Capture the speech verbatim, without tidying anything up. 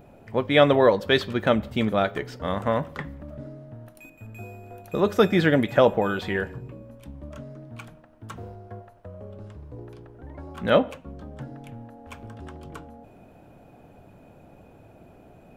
What beyond the world? Space will become Team Galactics. Uh-huh. It looks like these are going to be teleporters here. No?